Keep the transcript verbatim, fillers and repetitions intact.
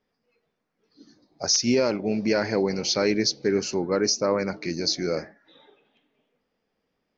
Hacía algún viaje a Buenos Aires, pero su hogar estaba en aquella ciudad.